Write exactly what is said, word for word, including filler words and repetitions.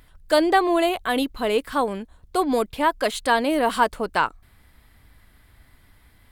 कंदमुळे आणि फळे खाऊन तो मोठ्या कष्टाने रहात होता.